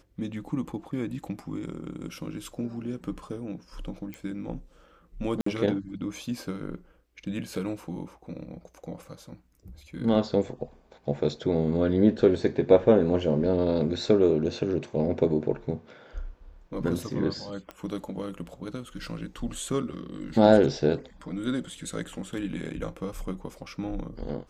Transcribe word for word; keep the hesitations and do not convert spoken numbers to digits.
Mais du coup, le proprio a dit qu'on pouvait euh, changer ce qu'on voulait à peu près, on- tant qu'on lui fait des demandes. Moi, déjà, Ok. de- d'office, euh, je t'ai dit, le salon, faut, faut qu'on faut qu'on refasse, hein. Parce que, Ouais, c'est bon, faut qu'on faut qu'on fasse tout. Moi, à la limite, toi, je sais que t'es pas fan, mais moi, j'aimerais bien. Le sol, euh, le sol, je le trouve vraiment pas beau pour le coup. bon, après, Même ça, si je faudra voir sais. avec, faudra qu'on voit avec le propriétaire, parce que changer tout le sol, euh, je pense Ouais, je qu'il sais. pourrait nous aider, parce que c'est vrai que son sol, il est, il est un peu affreux, quoi, franchement. euh. Ouais.